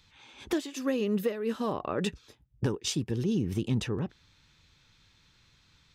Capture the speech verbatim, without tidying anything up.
that it rained very hard, though she believed the interruption.